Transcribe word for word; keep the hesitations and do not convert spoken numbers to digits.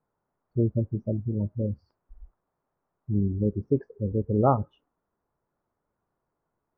So you can see something like this. Hmm, eighty-six is a little large.